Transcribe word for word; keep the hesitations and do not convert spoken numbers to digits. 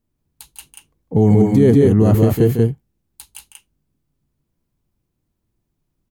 Oòrùn díẹ̀ pẹ̀lú afẹ́fẹ́.